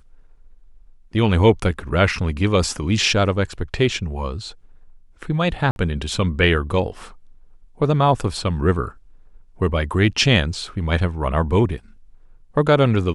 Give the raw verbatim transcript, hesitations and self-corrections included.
The only hope that could rationally give us the least shadow of expectation was, if we might happen into some bay or gulf, or the mouth of some river, where by great chance we might have run our boat in, or got under the